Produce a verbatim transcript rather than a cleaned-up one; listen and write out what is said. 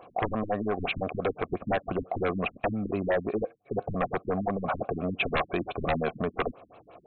azon meg jogosan kérdezhetik meg, hogy akkor ez most emberileg értelmezhetően mondom, hát ez micsoda a féksztelen, ezt mit tudok.